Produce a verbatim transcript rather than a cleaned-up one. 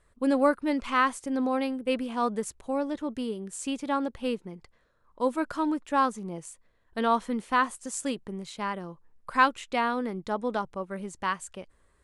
When the workmen passed in the morning, they beheld this poor little being seated on the pavement, overcome with drowsiness, and often fast asleep in the shadow, crouched down and doubled up over his basket.